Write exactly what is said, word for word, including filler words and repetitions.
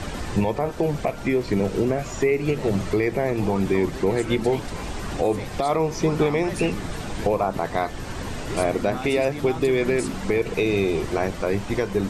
no tanto un partido, sino una serie completa en donde dos equipos optaron simplemente por atacar. La verdad es que ya después de ver, ver eh, las estadísticas del